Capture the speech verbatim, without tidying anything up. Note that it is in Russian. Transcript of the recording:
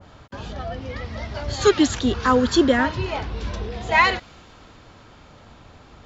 Суперский, а у тебя?